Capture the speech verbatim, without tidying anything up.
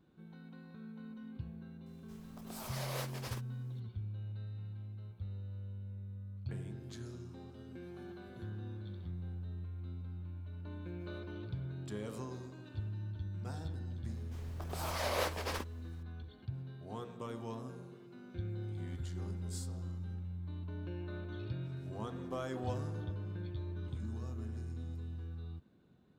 Angel, devil, man and beast, one by one you join the sun. One by one